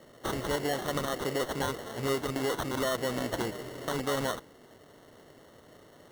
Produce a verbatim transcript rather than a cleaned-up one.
Thanks to everyone coming out to watch me, and you're going to be watching me live on YouTube. Thank you very much.